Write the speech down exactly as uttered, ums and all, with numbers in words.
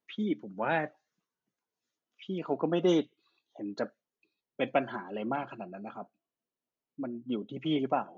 พี่ผมว่าพี่เขาก็ไม่ได้เห็นจะเป็นปัญหาอะไรมากขนาดนั้นนะครับมันอยู่ที่พี่หรือเปล่า